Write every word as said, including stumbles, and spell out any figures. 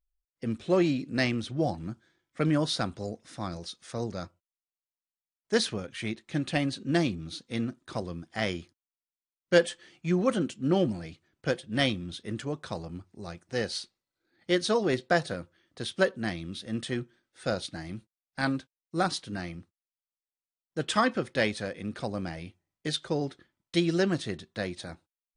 Employee Names one from your Sample Files folder. This worksheet contains names in column A, but you wouldn't normally put names into a column like this. It's always better to split names into first name and last name. The type of data in column A is called delimited data,